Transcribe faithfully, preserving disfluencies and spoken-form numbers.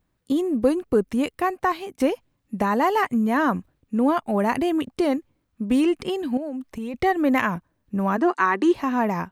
ᱤᱧ ᱵᱟᱹᱧ ᱯᱟᱹᱛᱭᱟᱹᱜ ᱠᱟᱱ ᱛᱟᱦᱮᱸᱜ ᱡᱮ ᱫᱟᱞᱟᱞᱟᱜ ᱧᱟᱢ ᱱᱚᱶᱟ ᱚᱲᱟᱜ ᱨᱮ ᱢᱤᱫᱴᱟᱝ ᱵᱤᱞᱴᱼᱤᱱ ᱦᱳᱢ ᱛᱷᱤᱭᱮᱴᱟᱨ ᱢᱮᱱᱟᱜᱼᱟ ᱾ ᱱᱚᱶᱟ ᱫᱚ ᱟᱹᱰᱤ ᱦᱟᱦᱟᱲᱟ !